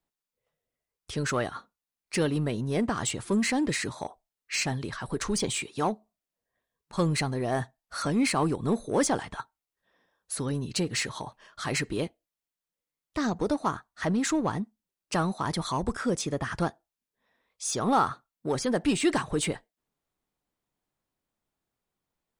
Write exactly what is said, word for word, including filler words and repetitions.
听说呀，这里每年大雪封山的时候，山里还会出现雪妖，碰上的人很少有能活下来的，所以你这个时候还是别……”大伯的话还没说完，张华就毫不客气地打断：“行了，我现在必须赶回去。”